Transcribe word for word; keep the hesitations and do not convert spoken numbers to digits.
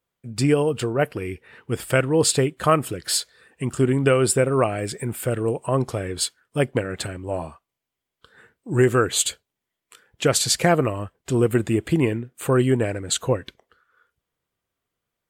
deal directly with federal-state conflicts, including those that arise in federal enclaves like maritime law. Reversed. Justice Kavanaugh delivered the opinion for a unanimous court.